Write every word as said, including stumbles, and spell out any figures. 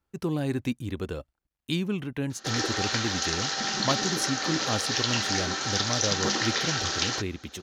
തൊള്ളായിരത്തിയിരുപത് evil returns എന്ന ചിത്രത്തിന്റെ വിജയം മറ്റൊരു സീക്വൽ ആസൂത്രണം ചെയ്യാൻ നിർമ്മാതാവ് വിക്രം ഭട്ടിനെ പ്രേരിപ്പിച്ചു.